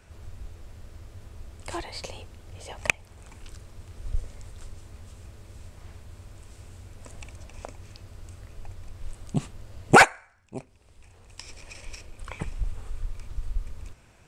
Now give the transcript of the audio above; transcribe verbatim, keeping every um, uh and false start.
Go to sleep. It's okay.